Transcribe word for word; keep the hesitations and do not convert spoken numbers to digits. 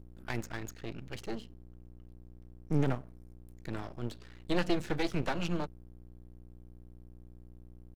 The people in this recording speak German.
eins eins kriegen, richtig? Genau. Genau, und je nachdem, für welchen Dungeon man